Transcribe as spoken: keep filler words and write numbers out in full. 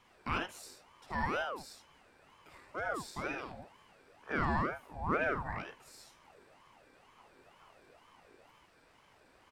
X times cosine of one right.